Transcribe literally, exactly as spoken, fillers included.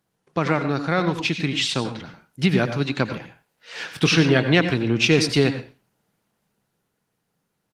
пожарную охрану в четыре часа утра, девятого декабря. В тушении огня приняли участие